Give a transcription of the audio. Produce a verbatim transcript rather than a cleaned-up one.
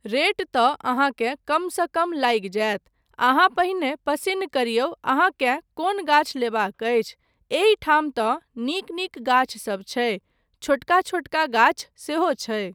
Rate तँ अहाँकेँ कमसँ कम लागि जायत, अहाँ पहिने पसिन्न करियौ अहाँकेँ कोन गाछ लेबाक अछि, एहिठाम तँ नीक नीक गाछसब छै, छोटका छोटका गाछ सेहो छै।